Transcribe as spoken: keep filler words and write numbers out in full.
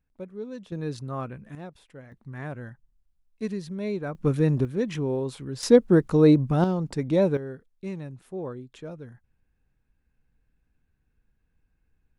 But religion is not an abstract matter. It is made up of individuals reciprocally bound together in and for each other.